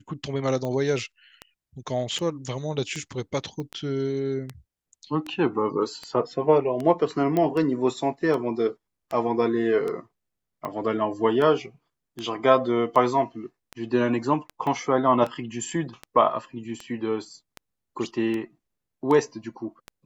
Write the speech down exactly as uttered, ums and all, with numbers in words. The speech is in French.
coup de tomber malade en voyage. Donc en soi, vraiment là-dessus, je pourrais pas trop te. Ok, bah, bah, ça, ça va. Alors moi personnellement, en vrai, niveau santé, avant de, avant d'aller, euh, avant d'aller en voyage, je regarde, euh, par exemple, je vais donner un exemple. Quand je suis allé en Afrique du Sud, pas Afrique du Sud, euh, s- côté ouest du coup.